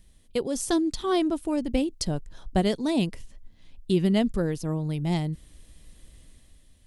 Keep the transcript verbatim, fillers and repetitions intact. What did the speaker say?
It was some time before the bait took, but at length, even emperors are only men.